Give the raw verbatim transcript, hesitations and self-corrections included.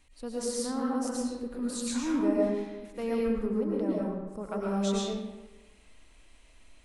So the smell must have become stronger if they opened the window, thought Alyosha.